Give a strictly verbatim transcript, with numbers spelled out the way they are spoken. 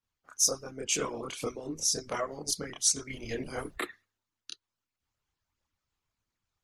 So they're matured for months in barrels made of Slovenian oak.